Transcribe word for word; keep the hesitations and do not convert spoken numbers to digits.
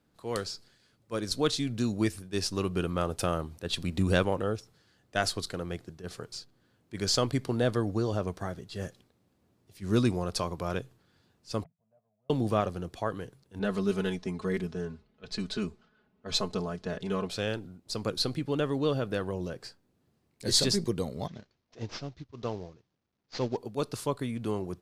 of course. But it's what you do with this little bit amount of time that we do have on Earth. That's what's going to make the difference. Because some people never will have a private jet. If you really want to talk about it, some people will move out of an apartment and never live in anything greater than a two two or something like that. You know what I'm saying? Some, some people never will have that Rolex. And some just, people don't want it. And some people don't want it. So wh what the fuck are you doing with